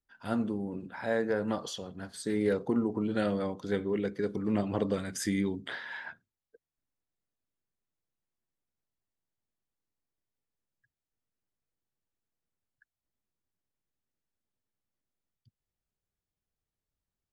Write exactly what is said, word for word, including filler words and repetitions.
عنده حاجة ناقصة نفسية، كله كلنا زي ما بيقول لك كده، كلنا مرضى نفسيون.